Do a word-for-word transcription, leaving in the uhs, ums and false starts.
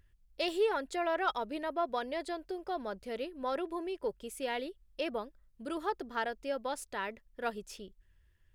ଏହି ଅଞ୍ଚଳର ଅଭିନବ ବନ୍ୟଜନ୍ତୁଙ୍କ ମଧ୍ୟରେ ମରୁଭୂମି କୋକିଶିଆଳି ଏବଂ ବୃହତ୍ ଭାରତୀୟ ବଷ୍ଟାର୍ଡ ରହିଛି ।